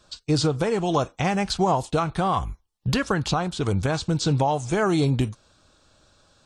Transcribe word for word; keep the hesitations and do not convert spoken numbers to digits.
is available at annex wealth dot com. Different types of investments involve varying degrees